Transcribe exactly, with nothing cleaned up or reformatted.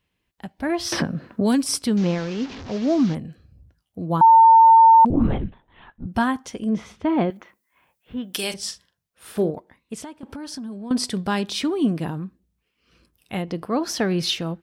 A person wants to marry a woman, one woman, but instead he gets four. It's like a person who wants to buy chewing gum at the grocery shop